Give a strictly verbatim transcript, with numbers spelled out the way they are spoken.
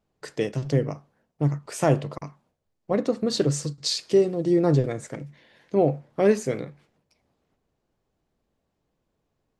くて、例えば、なんか臭いとか、割とむしろそっち系の理由なんじゃないですかね。でも、あれですよね。